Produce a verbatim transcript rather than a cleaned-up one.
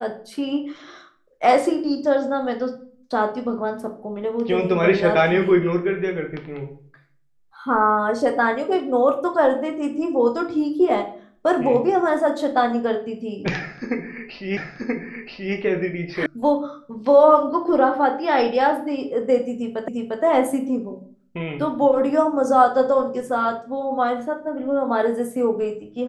अच्छी ऐसी टीचर्स ना, मैं तो चाहती हूँ भगवान सबको मिले, वो जो क्यों, नहीं तुम्हारी बन शैतानियों को जाती। इग्नोर कर दिया करती थी वो? हाँ, शैतानियों को इग्नोर तो कर देती थी, वो तो ठीक ही है, पर वो हम्म। भी हमारे साथ शैतानी करती थी। ये ये कैसी टीचर? वो वो हमको खुराफाती आइडियाज दे, देती थी, पता थी पता है, ऐसी थी वो। हम्म। तो बढ़िया मजा आता था उनके साथ, वो हमारे साथ ना बिल्कुल हमारे जैसी हो गई थी कि